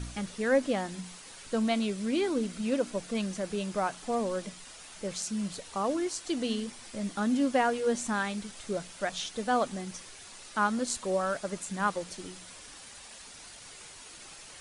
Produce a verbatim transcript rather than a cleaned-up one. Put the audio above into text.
And here again, though many really beautiful things are being brought forward, there seems always to be an undue value assigned to a fresh development on the score of its novelty.